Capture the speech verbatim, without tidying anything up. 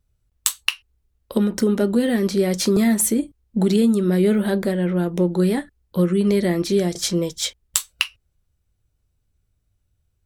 Omutumba gw'erangi ya kinyaatsi guri enyima y'oruhagara rwa bogoya orwine erangi ya kinekye.